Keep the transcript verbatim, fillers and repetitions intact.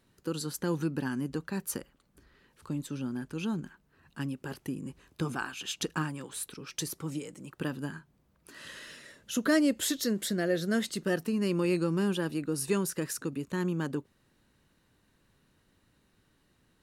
Doktor został wybrany do K C. W końcu żona to żona, a nie partyjny towarzysz, czy anioł stróż, czy spowiednik, prawda? Szukanie przyczyn przynależności partyjnej mojego męża w jego związkach z kobietami ma do